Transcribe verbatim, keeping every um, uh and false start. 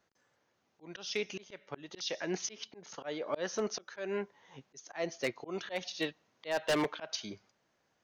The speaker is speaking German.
Unterschiedliche politische Ansichten frei äußern zu können, ist eines der Grundrechte der Demokratie.